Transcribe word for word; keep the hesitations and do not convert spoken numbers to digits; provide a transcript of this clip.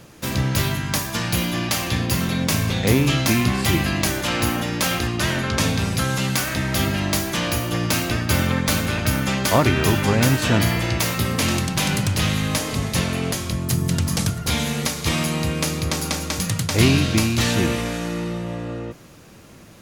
A B C. Audio Brand Center. A B C.